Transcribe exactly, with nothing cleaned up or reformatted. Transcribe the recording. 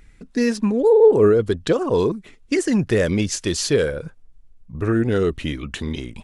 There's more of a dog, isn't there, Mister Sir? Bruno appealed to me.